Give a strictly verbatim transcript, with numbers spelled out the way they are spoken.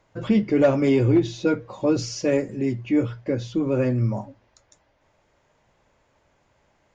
Apprit que l'armée russe crossait les Turcs souverainement.